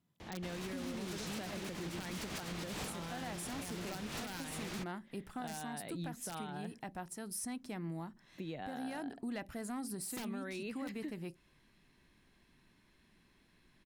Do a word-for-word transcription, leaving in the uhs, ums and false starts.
I know you're a little bit upset because you're trying to find this on Amazon Prime. Et prend un sens tout uh, particulier à partir du cinquième mois, the, uh, période où la présence de celui qui cohabite avec